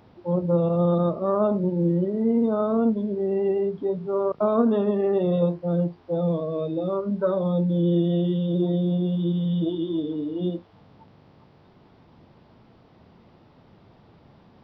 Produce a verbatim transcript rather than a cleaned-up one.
خدا علی علی که جان خسته عالم دانی